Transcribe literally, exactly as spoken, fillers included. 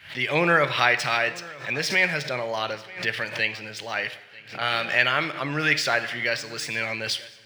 the owner of High Tides, and this man has done a lot of different things in his life. Um, and I'm I'm really excited for you guys to listen in on this